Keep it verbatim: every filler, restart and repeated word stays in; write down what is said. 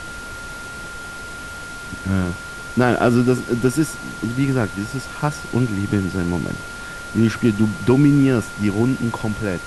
Ja. Nein, also das, das ist, wie gesagt, das ist Hass und Liebe in seinem Moment. In dem Spiel, du dominierst die Runden komplett.